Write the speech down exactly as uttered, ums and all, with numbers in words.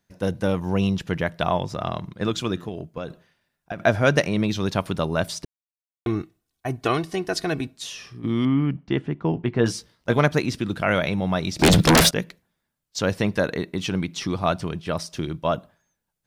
the the range projectiles. Um, it looks really cool, but I've I've heard the aiming is really tough with the left stick. Um, I don't think that's gonna be too difficult because like when I play E-Speed Lucario, I aim on my E-Speed with the left stick, so I think that it, it shouldn't be too hard to adjust to. But